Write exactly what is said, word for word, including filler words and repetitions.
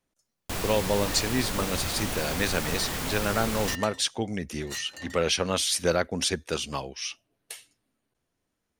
Però el valencianisme necessita, a més a més, generar nous marcs cognitius, i per això necessitarà conceptes nous.